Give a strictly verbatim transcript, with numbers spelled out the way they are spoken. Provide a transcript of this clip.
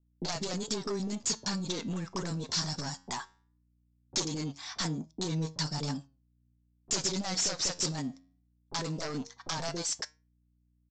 나비안이 들고 있는 지팡이를 물끄러미 바라보았다. 길이는 한 일 미터가량. 재질은 알 수 없었지만 아름다운 아라베스크